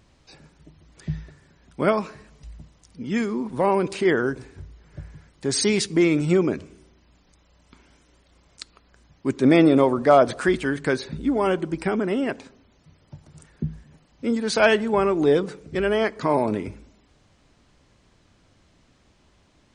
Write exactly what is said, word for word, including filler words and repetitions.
Well, you volunteered to cease being human with dominion over God's creatures because you wanted to become an ant. And you decided you want to live in an ant colony.